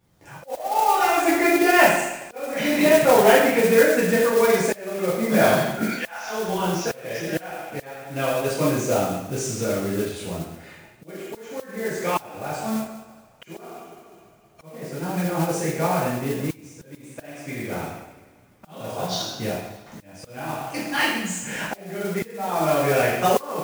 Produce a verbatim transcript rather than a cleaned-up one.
Oh, that was a good guess. That was a good guess, though, right? Because there is a different way to say hello to a female. Yeah, L one says. Okay. Yeah. Yeah. No, this one is um, this is a religious one. Which which word here is God? The last one? Okay, so now I know how to say God in Vietnamese. That means thanks be to God. Oh, awesome. Yeah. Yeah. So now I can, I can go to Vietnam and I'll be like, hello.